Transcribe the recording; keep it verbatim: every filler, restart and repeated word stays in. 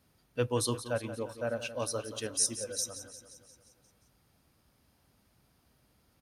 به بزرگترین دخترش آزار جنسی برساند.